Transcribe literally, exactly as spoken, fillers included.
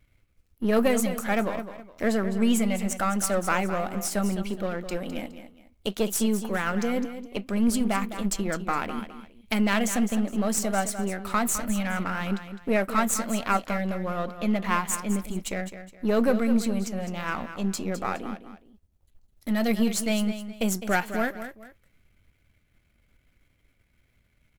Yoga is incredible. There's a reason it has gone so viral and so many people are doing it. It gets you grounded. It brings you back into your body. And that is something that most of us, we are constantly in our mind. We are constantly out there in the world, in the past, in the future. Yoga brings you into the now, into your body. Another huge thing is breath work.